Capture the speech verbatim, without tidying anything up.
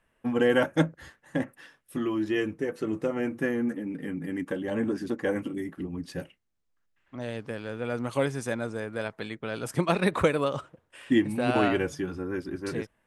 nombre era fluyente absolutamente en, en, en, en italiano y los hizo quedar en ridículo, muy charro. Eh, de, la- de las mejores escenas de, de la película, de las que más recuerdo. Y muy Está, graciosa esa, esa, sí. esa